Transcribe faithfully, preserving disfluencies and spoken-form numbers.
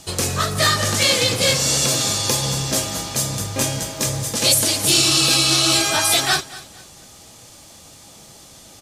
А там впереди и среди во всех